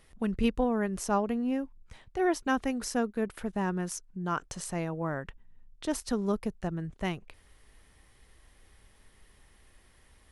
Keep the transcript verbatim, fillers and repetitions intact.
When people are insulting you, there is nothing so good for them as not to say a word, just to look at them and think.